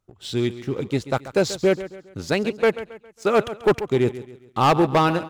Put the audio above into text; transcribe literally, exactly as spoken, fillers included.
سۭتۍ چھُ أکِس تختس پٮ۪ٹھ زنگہِ پٮ۪ٹھ ژٔٹ کوٚٹ کٔرِتھ آبہٕ بانہٕ